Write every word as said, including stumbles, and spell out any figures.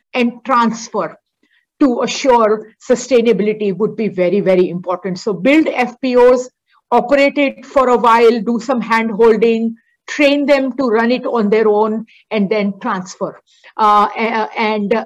and transfer to assure sustainability would be very, very important. So build F P Os, operate it for a while, do some hand holding, train them to run it on their own, and then transfer. Uh, and